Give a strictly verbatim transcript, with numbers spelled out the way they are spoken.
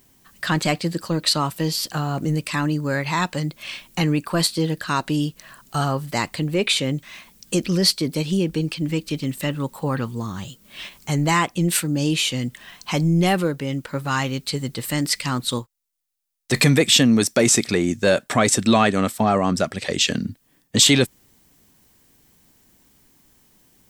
I contacted the clerk's office um, in the county where it happened and requested a copy of that conviction. It listed that he had been convicted in federal court of lying. And that information had never been provided to the defense counsel. The conviction was basically that Price had lied on a firearms application. And Sheila